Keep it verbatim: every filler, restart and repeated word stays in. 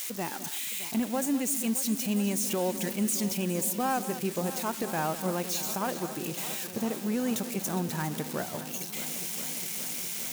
for them. And it wasn't this instantaneous jolt or instantaneous love that people had talked about, or like she thought it would be, but that it really took its own time to grow.